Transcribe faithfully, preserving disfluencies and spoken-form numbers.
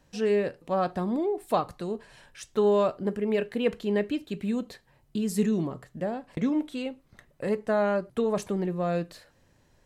же по тому факту, что, например, крепкие напитки пьют из рюмок, да? Рюмки – это то, во что наливают